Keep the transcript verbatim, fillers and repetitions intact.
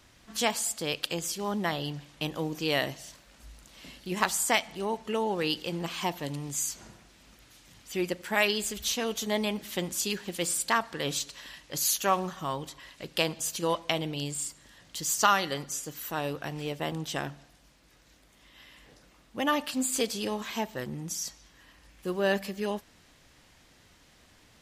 Majestic is your name in all the earth. You have set your glory in the heavens. Through the praise of children and infants, you have established a stronghold against your enemies to silence the foe and the avenger. When I consider your heavens, the work of your